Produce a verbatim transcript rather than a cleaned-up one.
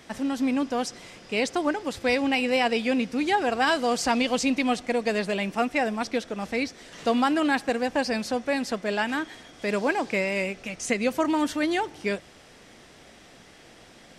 Hace unos minutos que esto, bueno, pues fue una idea de Jon y tuya, ¿verdad? Dos amigos íntimos, creo que desde la infancia, además que os conocéis, tomando unas cervezas en Sope, en Sopelana, pero bueno, que, que se dio forma a un sueño que